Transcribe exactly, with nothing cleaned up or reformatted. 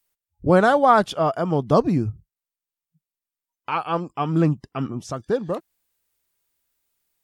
When I watch uh, M L W, I, I'm I'm linked. I'm, I'm sucked in, bro.